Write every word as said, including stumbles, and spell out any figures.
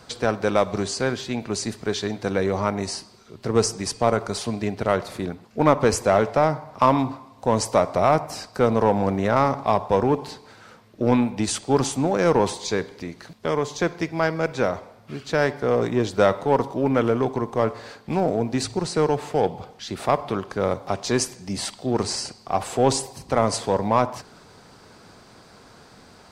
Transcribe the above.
ăștia de la Bruxelles și inclusiv președintele Iohannis trebuie să dispară, că sunt dintre alt film. Una peste alta am constatat că în România a apărut un discurs nu eurosceptic. Eurosceptic mai mergea. Ziceai că ești de acord cu unele lucruri, cu al... Nu, un discurs eurofob. Și faptul că acest discurs a fost transformat